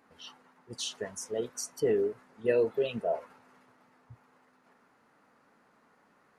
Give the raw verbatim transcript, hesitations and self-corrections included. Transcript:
English, which translates to "Yo Gringo".